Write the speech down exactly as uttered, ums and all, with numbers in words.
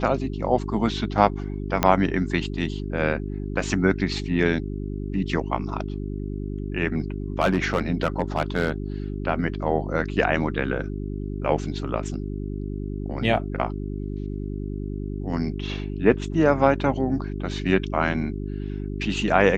als ich die aufgerüstet habe, da war mir eben wichtig, äh, dass sie möglichst viel Videoram hat. Eben, weil ich schon im Hinterkopf hatte, damit auch äh, K I-Modelle laufen zu lassen. Und, ja. ja. Und jetzt die Erweiterung, das wird ein P C I